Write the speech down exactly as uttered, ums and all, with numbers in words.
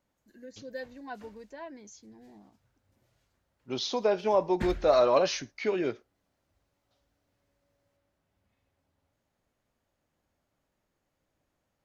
le saut d'avion à Bogota, mais sinon... Euh... Le saut d'avion à Bogota, alors là je suis curieux.